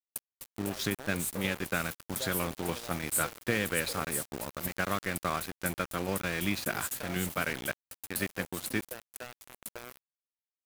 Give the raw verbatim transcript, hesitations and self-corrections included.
Plus sitten mietitään, että kun siellä on tulossa niitä T V-sarjapuolta, mikä rakentaa sitten tätä lorea lisää sen ympärille. Ja sitten kun sti-